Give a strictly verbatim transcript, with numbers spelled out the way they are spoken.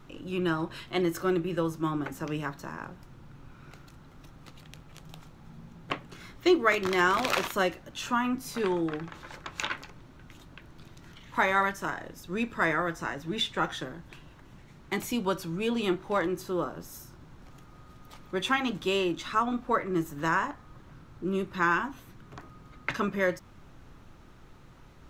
you know, and it's going to be those moments that we have to have. I think right now it's like trying to prioritize, reprioritize, restructure, and see what's really important to us. We're trying to gauge how important is that new path compared to